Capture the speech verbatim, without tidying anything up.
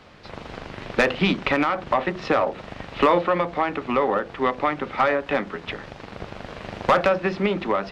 that heat cannot of itself flow from a point of lower to a point of higher temperature. What does this mean to us